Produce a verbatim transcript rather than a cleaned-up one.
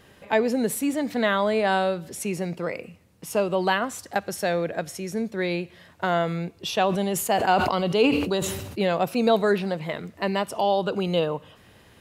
I was in the season finale of season three. So the last episode of season three, um, Sheldon is set up on a date with, you know, a female version of him, and that's all that we knew.